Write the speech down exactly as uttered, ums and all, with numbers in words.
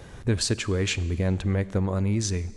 Their situation began to make them uneasy.